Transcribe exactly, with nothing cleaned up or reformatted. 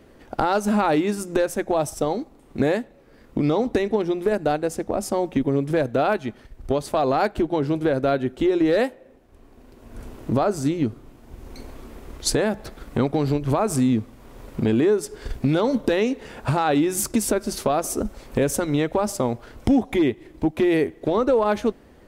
as raízes dessa equação, né? Não tem conjunto de verdade dessa equação aqui. O conjunto de verdade, posso falar que o conjunto de verdade aqui, ele é vazio. Certo? É um conjunto vazio. Beleza? Não tem raízes que satisfaçam essa minha equação. Por quê? Porque quando eu acho